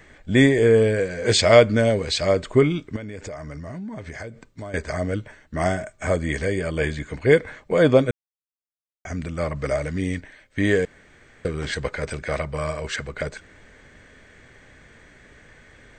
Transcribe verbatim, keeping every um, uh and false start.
لإسعادنا وإسعاد كل من يتعامل معهم. ما في حد ما يتعامل مع هذه الهيئة، الله يجزيكم خير. وأيضا الحمد لله رب العالمين في شبكات الكهرباء أو شبكات